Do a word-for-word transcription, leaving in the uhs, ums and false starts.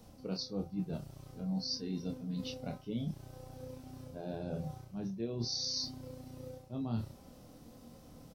para a sua vida. Eu não sei exatamente para quem, é, mas Deus ama